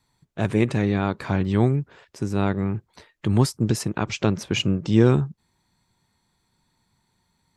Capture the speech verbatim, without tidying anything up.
erwähnt er ja Carl Jung, zu sagen, du musst ein bisschen Abstand zwischen dir